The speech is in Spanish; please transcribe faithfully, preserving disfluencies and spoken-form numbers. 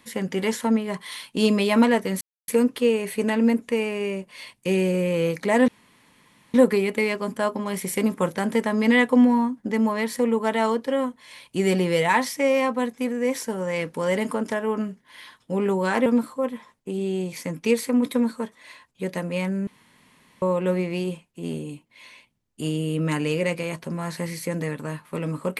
sentir eso, amiga. Y me llama la atención que finalmente, eh, claro, lo que yo te había contado como decisión importante también era como de moverse de un lugar a otro y de liberarse a partir de eso, de poder encontrar un, un lugar mejor y sentirse mucho mejor. Yo también lo, lo viví y, y me alegra que hayas tomado esa decisión, de verdad. Fue lo mejor